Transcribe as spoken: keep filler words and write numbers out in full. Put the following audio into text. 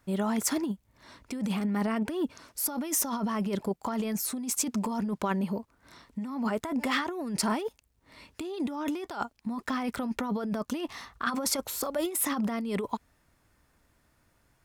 रहेछ नि त्यो ध्यानमा राख्दै सबै सहभागीहरूको कल्याण सुनिश्चित गर्नुपर्ने हो, नभए त गाह्रो हुन्छ है। त्यही डरले त म कार्यक्रम प्रबन्धकले आवश्यक सबै सावधानीहरू